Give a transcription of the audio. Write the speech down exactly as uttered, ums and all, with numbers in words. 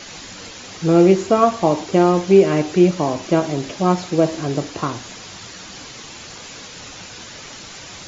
Marrison Hotel V I P Hotel and Tuas West Underpass.